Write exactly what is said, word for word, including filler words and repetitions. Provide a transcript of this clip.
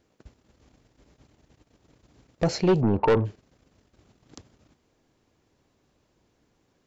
Последний кон.